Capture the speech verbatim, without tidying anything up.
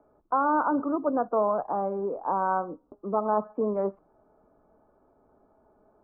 Ah, ang grupo na to ay um, mga seniors